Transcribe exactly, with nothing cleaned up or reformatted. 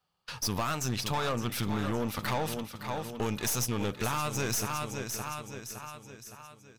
so wahnsinnig teuer und wird für Millionen verkauft. Und ist das nur eine Blase? Ist das